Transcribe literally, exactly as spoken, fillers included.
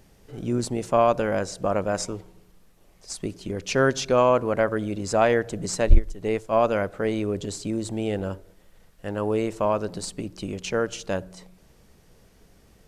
Use me, Father, as but a vessel to speak to your church, God. Whatever you desire to be said here today, Father, I pray you would just use me in a, in a way, Father, to speak to your church that